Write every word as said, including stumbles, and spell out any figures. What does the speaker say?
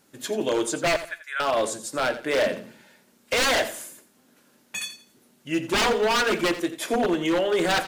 Tulo. It's about fifty dollars. It's not bad. If you don't want to get the tool and you only have